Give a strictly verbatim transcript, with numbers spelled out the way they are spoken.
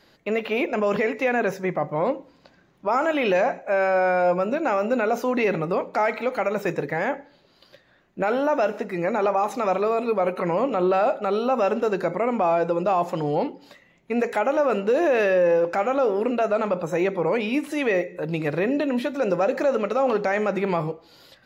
இன்றைக்கி நம்ம ஒரு ஹெல்த்தியான ரெசிபி பார்ப்போம். வானலியில் வந்து நான் வந்து நல்லா சூடு ஏறினதும் கால் கிலோ கடலை சேர்த்துருக்கேன். நல்லா வறுத்துக்குங்க, நல்லா வாசனை வரல வறுக்கணும். நல்லா நல்லா வறுந்ததுக்கப்புறம் நம்ம இதை வந்து ஆஃப் பண்ணுவோம். இந்த கடலை வந்து கடலை உருண்டை தான் நம்ம இப்போ செய்ய போகிறோம். Easy way. நீங்கள் ரெண்டு நிமிஷத்தில் இந்த வறுக்கிறது மட்டும் தான் உங்களுக்கு டைம் அதிகமாகும்.